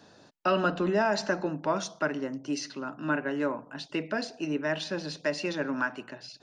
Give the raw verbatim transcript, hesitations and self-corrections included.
El matollar està compost per llentiscle, margalló, estepes i diverses espècies aromàtiques.